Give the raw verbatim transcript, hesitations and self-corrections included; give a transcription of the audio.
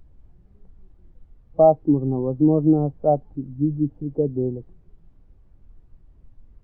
Пасмурно, возможны осадки в виде фрикаделек.